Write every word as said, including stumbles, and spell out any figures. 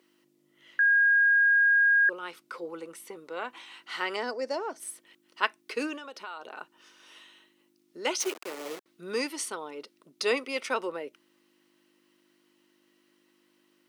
Your life calling, Simba. Hang out with us. Hakuna Matata. Let it go. Move aside. Don't be a troublemaker.